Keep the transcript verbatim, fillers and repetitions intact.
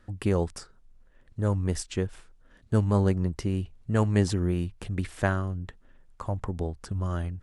guilt, no mischief, no malignity, no misery can be found comparable to mine.